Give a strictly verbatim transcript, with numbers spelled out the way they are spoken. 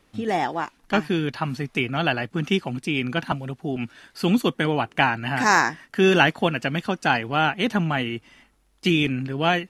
ที่แล้วอ่ะก็คือทำสถิติเนาะหลายๆพื้นที่ของจีนก็ทำอุณหภูมิสูงสุดเป็นประวัติการนะฮะคือหลายคนอาจจะไม่เข้าใจว่าเอ๊ะทำไมจีนหรือว่า